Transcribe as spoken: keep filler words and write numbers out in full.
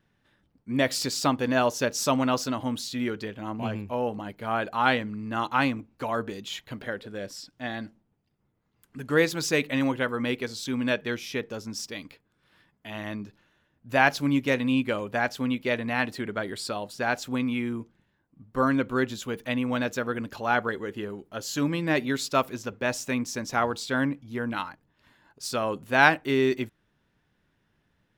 next to something else that someone else in a home studio did. And I'm mm-hmm. like, oh my God, I am not, I am garbage compared to this. And the greatest mistake anyone could ever make is assuming that their shit doesn't stink. And that's when you get an ego. That's when you get an attitude about yourselves. That's when you burn the bridges with anyone that's ever going to collaborate with you. Assuming that your stuff is the best thing since Howard Stern, you're not. So that is... If